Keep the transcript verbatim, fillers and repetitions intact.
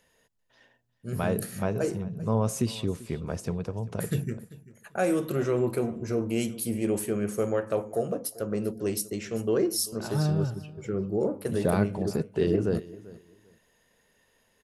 Uhum. Mas, mas assim, Aí, não assisti o filme, mas tenho muita vontade. aí outro jogo que eu joguei que virou filme foi Mortal Kombat, também no PlayStation dois. Não sei se você Ah, já jogou, que daí já, também com virou certeza. filme.